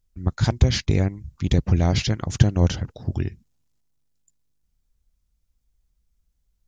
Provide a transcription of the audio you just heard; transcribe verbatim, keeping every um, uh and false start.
Ein markanter Stern wie der Polarstern auf der Nordhalbkugel.